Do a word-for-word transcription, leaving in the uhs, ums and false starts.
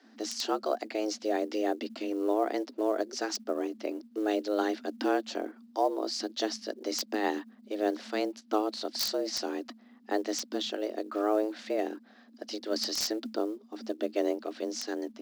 The struggle against the idea became more and more exasperating, made life a torture, almost suggested despair, even faint thoughts of suicide, and especially a growing fear that it was a symptom of the beginning of insanity.